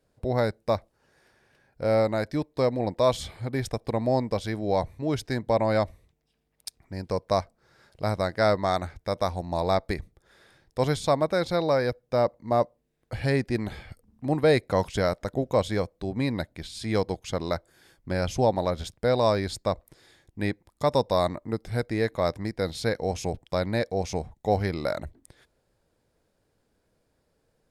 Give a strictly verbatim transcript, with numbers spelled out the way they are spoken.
puheitta näitä juttuja. Mulla on taas listattuna monta sivua muistiinpanoja, niin tota, lähdetään käymään tätä hommaa läpi. Tosissaan mä tein sellainen, että mä heitin mun veikkauksia, että kuka sijoittuu minnekin sijoitukselle meidän suomalaisista pelaajista, niin katsotaan nyt heti eka, että miten se osu tai ne osu kohilleen.